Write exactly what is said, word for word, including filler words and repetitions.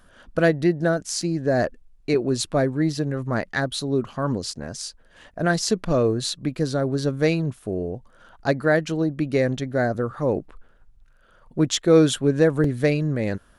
but I did not see that it was by reason of my absolute harmlessness, and I suppose, because I was a vain fool, I gradually began to gather hope, which goes with every vain man.